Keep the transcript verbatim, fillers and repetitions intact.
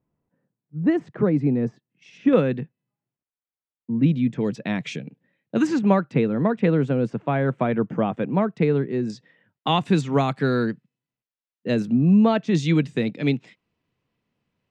This craziness should lead you towards action. Now, this is Mark Taylor. Mark Taylor is known as the firefighter prophet. Mark Taylor is off his rocker as much as you would think. I mean,